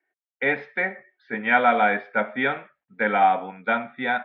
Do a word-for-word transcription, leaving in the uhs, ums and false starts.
Este señala la estación de la abundancia